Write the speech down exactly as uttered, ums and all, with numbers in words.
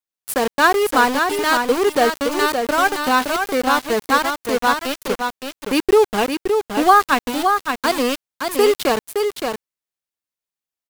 સરકારી માલિકીના દૂરદર્શનના ત્રણ જાહેર સેવા પ્રસારક સેવા કેન્દ્રો દિબ્રુગઢ, ગુવાહાટી અને સિલચર સિલચર